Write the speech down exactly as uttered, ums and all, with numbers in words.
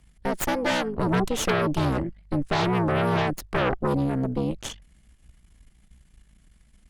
At sundown, we went ashore again and found the Marriott's boat waiting on the beach.